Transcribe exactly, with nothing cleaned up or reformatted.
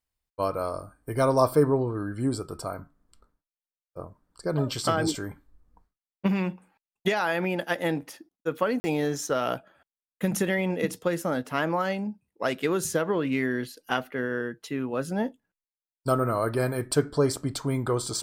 but uh, it got a lot of favorable reviews at the time. So it's got an interesting um, history. Mm-hmm. Yeah, I mean, and the funny thing is, uh, considering its place on the timeline, like it was several years after two, wasn't it? No, no, no. Again, it took place between Ghost of